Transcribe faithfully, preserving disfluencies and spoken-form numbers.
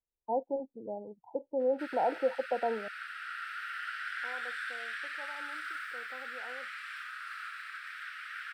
تحسي انت يعني بتحسي ان انت اتنقلتي لحتة تانية. اه بس الفكرة بقى ان انت تاخدي اول